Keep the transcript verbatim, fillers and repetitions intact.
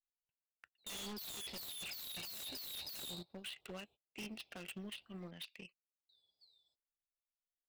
Un pou situat dins dels murs del monestir.